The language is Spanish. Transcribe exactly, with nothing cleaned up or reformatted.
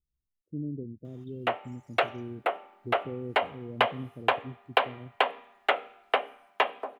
sumo inventario, le sumo cantidad de, de set, eh, anoto mis características,